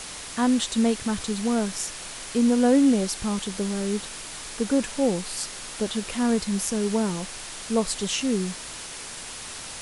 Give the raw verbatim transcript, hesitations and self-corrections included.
And to make matters worse, in the loneliest part of the road, the good horse, that had carried him so well, lost a shoe.